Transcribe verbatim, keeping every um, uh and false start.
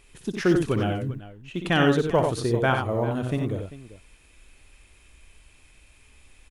If the truth were known, she carries a prophecy about her on her finger.